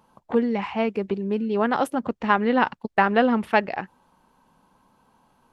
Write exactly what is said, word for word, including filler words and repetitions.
كل حاجة بالملي، وانا اصلا كنت هعمل لها كنت عاملة لها مفاجأة.